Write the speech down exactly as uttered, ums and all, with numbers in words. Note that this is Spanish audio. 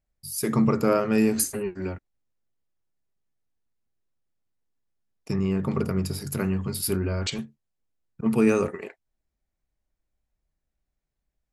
Se comportaba medio extraño. Tenía comportamientos extraños con su celular. No podía dormir.